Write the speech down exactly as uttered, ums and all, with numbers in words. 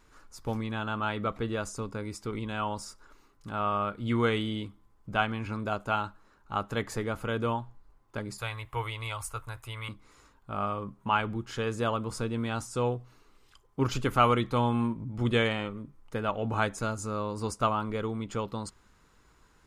spomínaná, má iba päť jazdcov, takisto Ineos, uh, U A E, Dimension Data a Trek Segafredo, takisto aj Nipoviny, ostatné týmy uh, majú buď šesť alebo sedem jazdcov. Určite favoritom bude teda obhajca z, zo Stavangeru, Mitchelton.